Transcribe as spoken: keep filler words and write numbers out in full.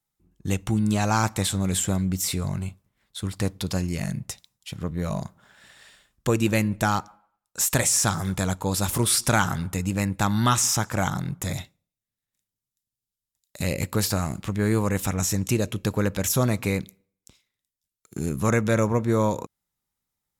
le pugnalate sono le sue ambizioni sul tetto tagliente. Cioè proprio poi diventa stressante la cosa, frustrante, diventa massacrante. E, e questo proprio io vorrei farla sentire a tutte quelle persone che eh, vorrebbero proprio